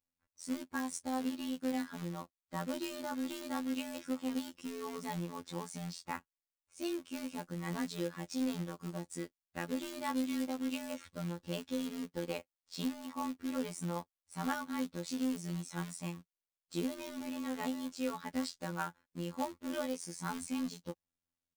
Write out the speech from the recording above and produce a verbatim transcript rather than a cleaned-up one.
スーパースタービリー・グラハムの ダブリューダブリューダブリューエフ ヘビー級王座にも挑戦した。せんきゅうひゃくななじゅうはちねんろくがつ、ダブリューダブリューダブリューエフ との提携ルートで、新日本プロレスのサマーファイトシリーズに参戦。じゅうねんぶりの来日を果たしたが、日本プロレス参戦時と